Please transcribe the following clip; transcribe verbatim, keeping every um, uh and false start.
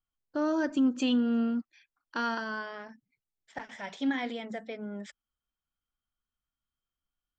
ก็จริงๆอ่าสาขาที่มาเรียนจะเป็น